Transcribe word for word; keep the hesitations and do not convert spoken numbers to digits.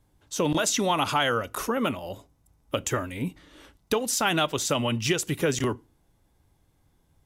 So unless you want to hire a criminal attorney, don't sign up with someone just because you're